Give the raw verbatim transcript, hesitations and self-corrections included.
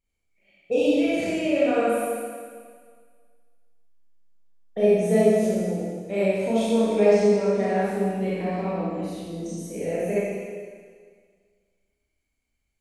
Et il est très mince. Exactement. Et franchement, imagine-moi qu'à la fin du décathlon, en plus, tu me dis c'est euh, c'est